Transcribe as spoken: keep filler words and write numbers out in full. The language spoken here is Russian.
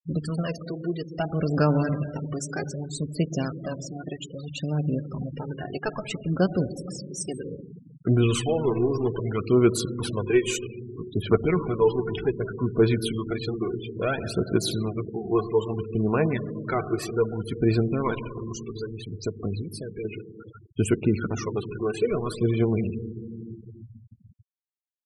будет узнать, кто будет с тобой разговаривать, там, поискать его в соцсетях, да, посмотреть, что за человек, там, и так далее. Как вообще подготовиться к собеседованию? Безусловно, нужно подготовиться, посмотреть, что... То есть, во-первых, вы должны понимать, на какую позицию вы претендуете, да, и, соответственно, у вас должно быть понимание, как вы себя будете презентовать, потому что в зависимости от позиции, опять же, то есть, окей, хорошо, вас пригласили, а у вас резюме есть.